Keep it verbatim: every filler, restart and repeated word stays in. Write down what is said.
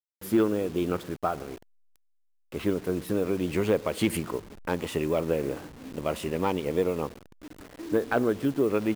tradizione dei nostri padri, che sia una tradizione religiosa e pacifico, anche se riguarda il lavarsi le mani, è vero o no? Hanno aggiunto religione